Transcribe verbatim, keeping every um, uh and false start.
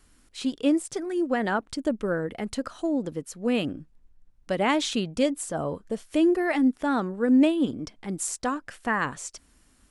She instantly went up to the bird and took hold of its wing. But as she did so, the finger and thumb remained and stuck fast.